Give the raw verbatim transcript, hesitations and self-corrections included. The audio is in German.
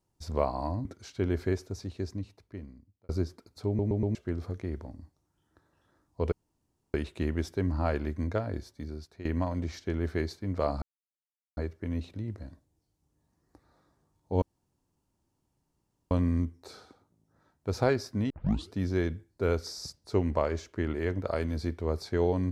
es war und stelle fest, dass ich es nicht bin. Das ist zum Beispiel Vergebung. Oder ich gebe es dem Heiligen Geist, dieses Thema, und ich stelle fest, in Wahrheit bin ich Liebe. Und das heißt nicht, dass diese, dass zum Beispiel irgendeine Situation